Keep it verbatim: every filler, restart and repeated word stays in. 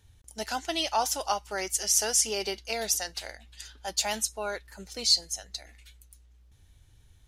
The company also operates Associated Air Center, a transport completion center.